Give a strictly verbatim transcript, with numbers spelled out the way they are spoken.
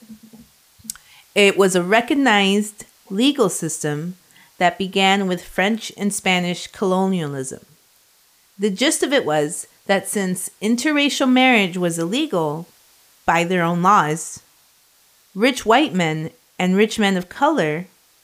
It was a recognized legal system that began with French and Spanish colonialism. The gist of it was that since interracial marriage was illegal by their own laws, rich white men and rich men of color